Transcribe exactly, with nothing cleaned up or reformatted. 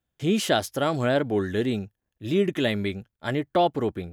हीं शास्त्रां म्हळ्यार बोल्डरिंग, लीड क्लायंबिंग आनी टॉप रोपिंग.